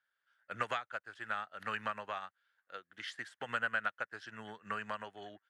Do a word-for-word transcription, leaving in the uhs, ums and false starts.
nová Kateřina Neumannová. Když si vzpomeneme na Kateřinu Neumannovou